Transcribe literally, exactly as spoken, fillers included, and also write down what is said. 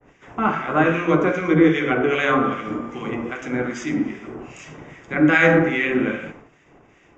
ആ അതായത് കൊച്ചച്ഛൻ വരികയല്ലേ കണ്ടുകളയാൻ പറഞ്ഞു. പോയി അച്ഛനെ റിസീവ് ചെയ്തു. രണ്ടായിരത്തി ഏഴില്